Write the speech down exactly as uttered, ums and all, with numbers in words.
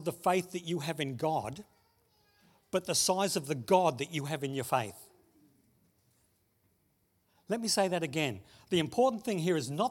the faith that you have in God, but the size of the God that you have in your faith. Let me say that again. The important thing here is not